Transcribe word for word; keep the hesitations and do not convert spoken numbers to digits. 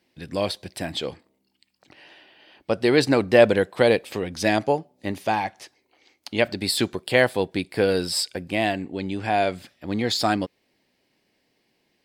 It lost potential. But there is no debit or credit, for example. In fact, you have to be super careful because, again, when you have, when you're simultaneously